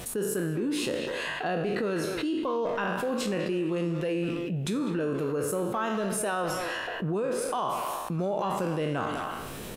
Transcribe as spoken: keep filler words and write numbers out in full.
the solution, uh, because people, unfortunately, when they do blow the whistle, find themselves worse off more often than not.